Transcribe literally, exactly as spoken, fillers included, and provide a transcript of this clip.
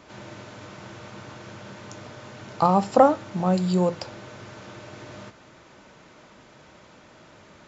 afro mayot